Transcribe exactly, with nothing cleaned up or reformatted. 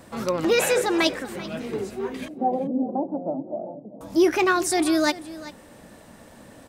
I'm going this is a microphone. What do you need a microphone for? You can also do like